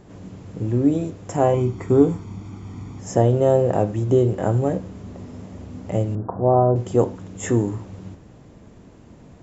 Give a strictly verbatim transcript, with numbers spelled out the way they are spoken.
Liu Thai Ker, Zainal Abidin Ahmad and Kwa Geok Choo